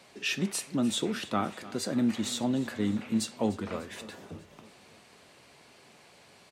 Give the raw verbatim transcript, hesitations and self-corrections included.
schwitzt man so stark, dass einem die Sonnencreme ins Auge läuft.